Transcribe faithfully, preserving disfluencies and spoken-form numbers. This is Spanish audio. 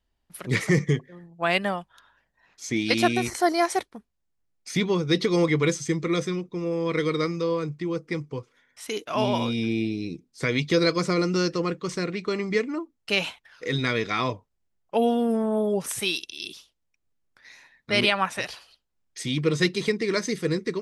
Porque son muy buenos. De hecho, antes se Sí, solía hacer, po. sí, pues de hecho como que por eso siempre lo hacemos como recordando antiguos tiempos. Sí, o ¿Y sabéis qué otra cosa hablando de tomar cosas ricas en invierno? ¿qué? El navegado. Uh, sí. A mí, Deberíamos hacer. sí, pero sé que hay gente que lo hace diferente.